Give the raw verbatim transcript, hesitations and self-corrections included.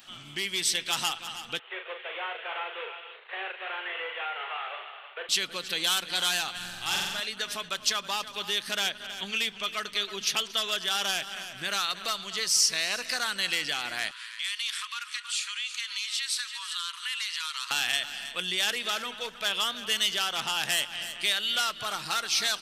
बीवी से कहा बच्चे को तैयार करा दो, खैर कराने ले जा रहा हूं। बच्चे को तैयार कराया। आज पहली दफा बच्चा बाप को देख रहा है, उंगली पकड़ के उछलता हुआ जा रहा है, मेरा अब्बा मुझे सैर कराने ले जा रहा है, यानी खबर के छुरी के नीचे से गुजारने ले जा रहा है। और लियारी वालों को पैगाम देने जा रहा है कि अल्लाह पर हर शय